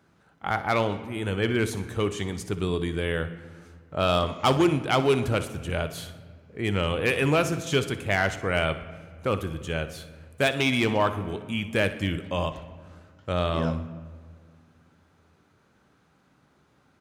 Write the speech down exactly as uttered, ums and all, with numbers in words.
I, I don't, you know, maybe there's some coaching instability there. Um, I wouldn't, I wouldn't touch the Jets, you know, unless it's just a cash grab. Don't do the Jets. That media market will eat that dude up. Um, yeah.